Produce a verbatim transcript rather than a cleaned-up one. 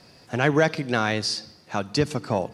And I recognize how difficult